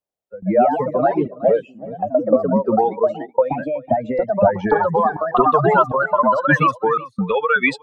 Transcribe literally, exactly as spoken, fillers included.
Ja som to nevidel, vieš. By to bolo proste iné. Takže toto bola tvoja prvá skúsenosť. Dobre,